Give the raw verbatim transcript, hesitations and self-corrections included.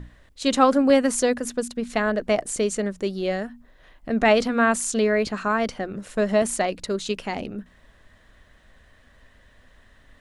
She told him where the circus was to be found at that season of the year, and bade him ask Sleary to hide him, for her sake, till she came.